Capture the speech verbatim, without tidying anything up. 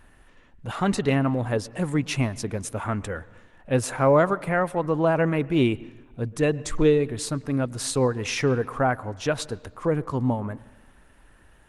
The hunted animal has every chance against the hunter, as however careful the latter may be, a dead twig or something of the sort is sure to crackle just at the critical moment.